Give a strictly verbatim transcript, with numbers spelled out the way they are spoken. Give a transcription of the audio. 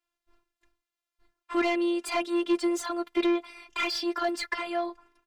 후람이 자기 기준 성읍들을 다시 건축하여